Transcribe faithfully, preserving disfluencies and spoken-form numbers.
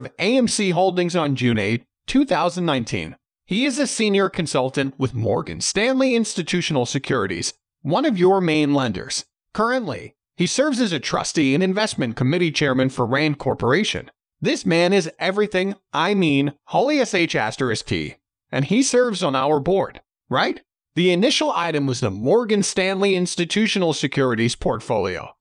A M C Holdings on June eighth, two thousand nineteen. He is a senior consultant with Morgan Stanley Institutional Securities, one of your main lenders. Currently, he serves as a trustee and investment committee chairman for Rand Corporation. This man is everything I mean, holy S H asterisk T, and he serves on our board, right? The initial item was the Morgan Stanley Institutional Securities portfolio.